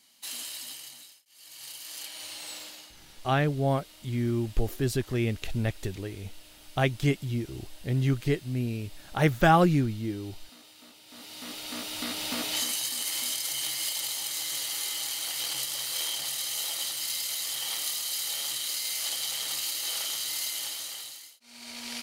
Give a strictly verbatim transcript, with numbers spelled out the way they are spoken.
I want you both physically and connectedly. I get you, and you get me. I value you.